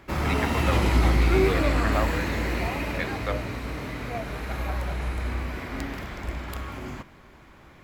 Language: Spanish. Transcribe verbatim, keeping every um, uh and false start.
Dije protagonista, me gusta.